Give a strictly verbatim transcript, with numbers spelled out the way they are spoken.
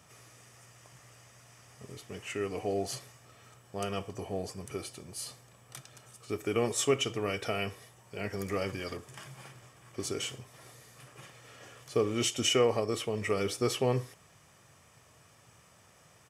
Just make sure the holes line up with the holes in the pistons. Because if they don't switch at the right time, they aren't going to drive the other position. So just to show how this one drives this one,